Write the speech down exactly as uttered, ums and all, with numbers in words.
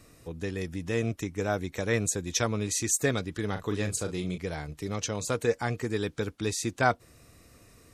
delle evidenti gravi carenze, diciamo, nel sistema di prima accoglienza dei migranti, no? C'erano state anche delle perplessità